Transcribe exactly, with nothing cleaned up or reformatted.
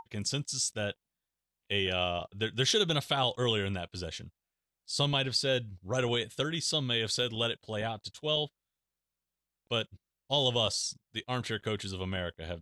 consensus that a uh, there, there should have been a foul earlier in that possession. Some might have said right away at thirty. Some may have said let it play out to twelve. But all of us, the armchair coaches of America, have